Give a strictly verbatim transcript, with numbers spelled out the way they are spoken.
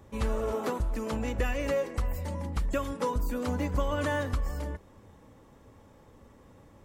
Talk to me direct, don't go through the corners.